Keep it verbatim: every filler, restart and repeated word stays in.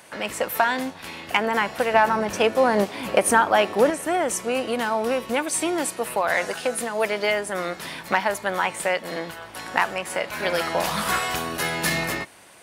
It makes it fun, and then I put it out on the table, and it's not like, what is this? We, you know, we've never seen this before. The kids know what it is, and my husband likes it, and that makes it really cool.